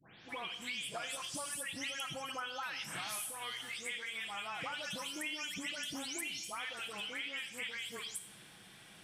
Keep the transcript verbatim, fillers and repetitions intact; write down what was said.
But Jesus, by the authority given upon my life, by the authority given in my life, by the dominion given to me, by the dominion given to me.